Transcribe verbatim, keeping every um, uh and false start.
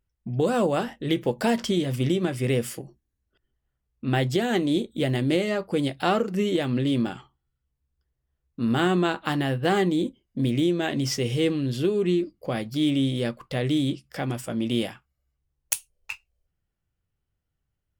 Bwawa lipo kati ya vilima virefu. Majani yanamea kwenye ardhi ya mlima. Mama anadhani milima ni sehemu nzuri kwa ajili ya kutalii kama familia.